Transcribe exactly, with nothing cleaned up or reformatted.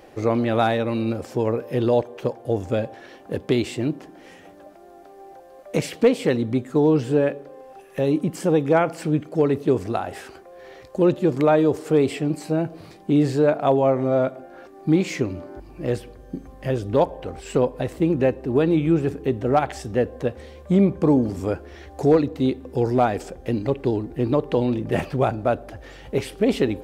Romeo iron for a lot of uh, patients, especially because uh, uh, it regards with quality of life. Quality of life of patients uh, is uh, our uh, mission as, as doctors. So I think that when you use a drugs that uh, improve quality of life, and not, all, and not only that one, but especially